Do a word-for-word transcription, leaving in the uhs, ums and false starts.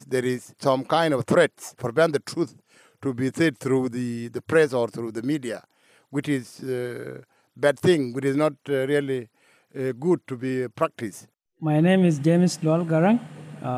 there is some kind of threats to prevent the truth to be said through the, the press or through the media, which is a uh, bad thing, which is not uh, really uh, good to be practiced. My name is James Lol Garang.